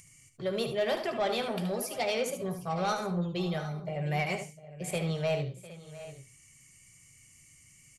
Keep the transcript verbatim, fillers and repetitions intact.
Lo, mi- lo nuestro poníamos música y hay veces que nos tomábamos un vino, ¿entendés? Ese nivel.